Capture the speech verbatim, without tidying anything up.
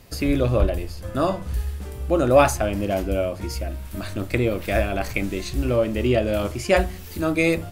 recibir los dólares, ¿no? Vos no lo vas a vender al dólar oficial, más no creo que haga la gente. Yo no lo vendería al dólar oficial, sino que